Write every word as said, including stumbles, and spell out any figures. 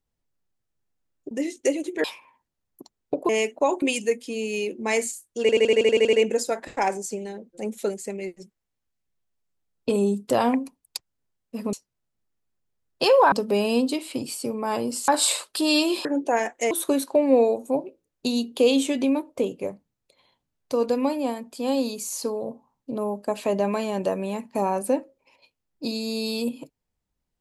Deixa, deixa eu te perguntar, é, qual comida que mais le- le- le- le- lembra a sua casa, assim, na, na infância mesmo? Eita, pergunta. Eu acho bem difícil, mas acho que Perguntar, é, cuscuz com ovo e queijo de manteiga. Toda manhã tinha isso no café da manhã da minha casa. E